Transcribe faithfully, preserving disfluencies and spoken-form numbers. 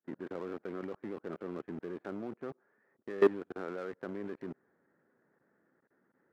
y desarrollos tecnológicos que a nosotros nos interesan mucho, que a ellos a la vez también les interesan.